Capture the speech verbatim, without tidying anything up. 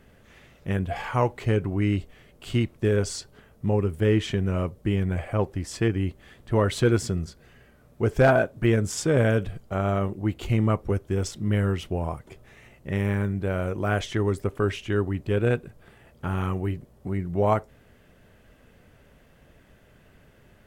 And how could we keep this motivation of being a healthy city to our citizens? With that being said, uh, we came up with this Mayor's Walk. And uh, last year was the first year we did it. Uh, we we walked